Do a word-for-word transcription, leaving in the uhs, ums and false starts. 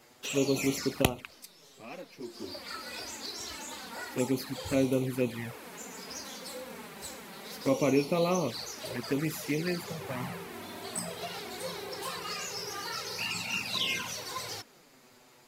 Eu gosto de escutar. Para, Choco. Eu gosto de escutar dando risadinha. O aparelho tá lá, ó. Eu tô em cima e ele tá lá.